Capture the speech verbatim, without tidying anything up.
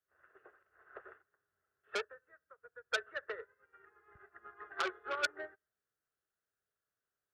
setecientos setenta y siete. Al son